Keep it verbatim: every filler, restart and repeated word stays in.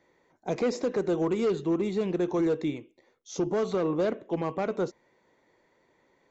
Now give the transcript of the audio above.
Aquesta categoria és d'origen grecollatí, suposa el verb com a part